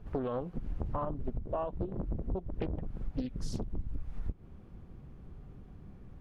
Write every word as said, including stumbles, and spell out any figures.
Pulau, armed with powerful hook-tipped beaks.